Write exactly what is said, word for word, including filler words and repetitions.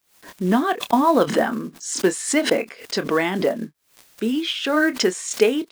not all of them specific to Brandon. Be sure to stay